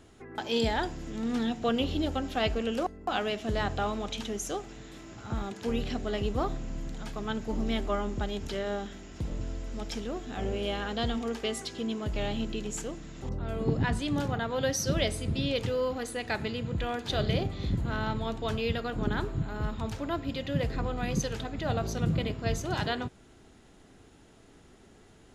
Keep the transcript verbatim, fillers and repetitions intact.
এয়া পনীৰখিনি অকণ ফ্ৰাই কৰি ল'লোঁ আৰু এইফালে আটাও মঠি থৈছোঁ পুৰি খাব লাগিব অকণমান কুহুমীয়া গৰম পানীত মঠিলোঁ আৰু এয়া আদা নহৰু পেষ্টখিনি মই কেৰাহীত দি দিছোঁ আৰু আজি মই বনাব লৈছোঁ ৰেচিপি এইটো হৈছে কাবেলি বুটৰ চলে মই পনীৰ লগত বনাম সম্পূৰ্ণ ভিডিঅ'টো দেখাব নোৱাৰিছোঁ তথাপিতো অলপ চলপকৈ দেখুৱাইছোঁ আদা